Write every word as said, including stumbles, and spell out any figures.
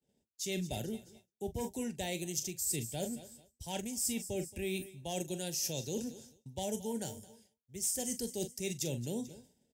Chamber উপকূল diagnostic centre pharmacy poultry Barguna সদর বরগুনা। বিস্তারিত তথ্যের জন্য